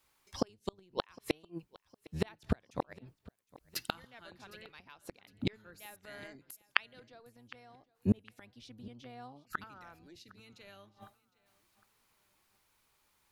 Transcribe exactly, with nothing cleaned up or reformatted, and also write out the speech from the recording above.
playfully laughing, that's predatory. You're never coming in my house again. You're never. I know Joe is in jail. Maybe Frankie should be in jail. Frankie um, definitely should be in jail.